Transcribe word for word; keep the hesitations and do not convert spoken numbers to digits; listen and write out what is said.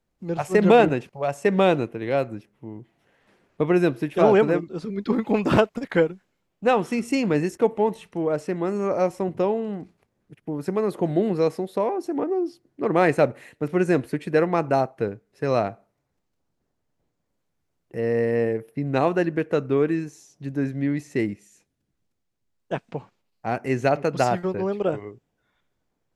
Primeiro A semana de abril. semana, tipo, a semana, tá ligado? Tipo. Mas, por exemplo, se eu te Eu não falar, tu lembro, lembra. eu sou muito ruim com data, cara. Não, sim, sim, mas esse que é o ponto, tipo, as semanas, elas são tão. Tipo, semanas comuns, elas são só semanas normais, sabe? Mas, por exemplo, se eu te der uma data, sei lá, é, final da Libertadores de dois mil e seis. É, pô, A exata impossível data, não lembrar. tipo.